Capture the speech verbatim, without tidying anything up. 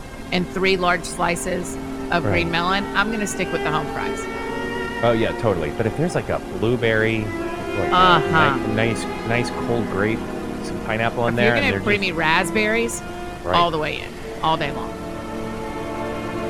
and three large slices of right. green melon, I'm going to stick with the home fries. Oh, yeah, totally. But if there's like a blueberry, like uh-huh. a nice, nice cold grape, some pineapple in if there. If you're going to bring just... me raspberries, right. all the way in, all day long.